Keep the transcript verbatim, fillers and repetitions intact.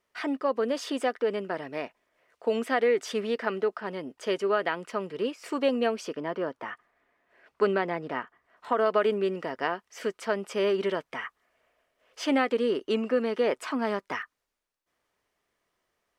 한꺼번에 시작되는 바람에 공사를 지휘 감독하는 제조와 낭청들이 수백 명씩이나 되었다. 뿐만 아니라 헐어버린 민가가 수천 채에 이르렀다. 신하들이 임금에게 청하였다.